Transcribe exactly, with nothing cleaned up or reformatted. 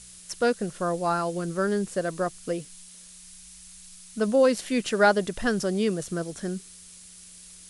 spoken for a while when Vernon said abruptly, "The boy's future rather depends on you, Miss Middleton."